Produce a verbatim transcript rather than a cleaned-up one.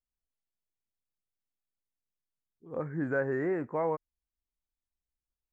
O X R I, qual?